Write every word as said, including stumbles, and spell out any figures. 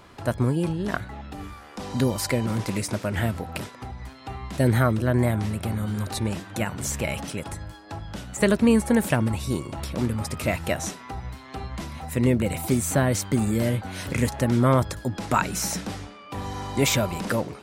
att må illa, då ska du nog inte lyssna på den här boken. Den handlar nämligen om något som är ganska äckligt. Ställ åtminstone fram en hink om du måste kräkas. För nu blir det fisar, spier, rutten mat och bajs. Nu kör vi igång.